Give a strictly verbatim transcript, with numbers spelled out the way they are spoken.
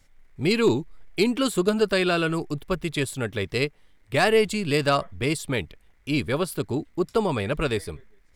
మీరు ఇంట్లో సుగంధ తైలాలను ఉత్పత్తి చేస్తున్నట్లయితే, గ్యారేజీ లేదా బేస్మెంట్ ఈ వ్యవస్థకు ఉత్తమమైన ప్రదేశం.